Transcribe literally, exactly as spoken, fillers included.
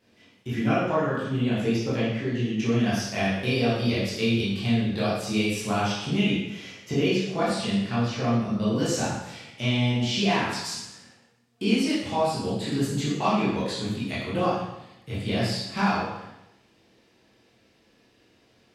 If you're not a part of our community on Facebook, I encourage you to join us at alexaidincanada.ca slash community. Today's question comes from Melissa, and she asks, is it possible to listen to audiobooks with the Echo Dot? If yes, how?